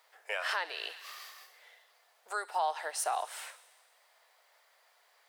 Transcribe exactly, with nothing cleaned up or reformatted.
Yeah. Honey. RuPaul herself.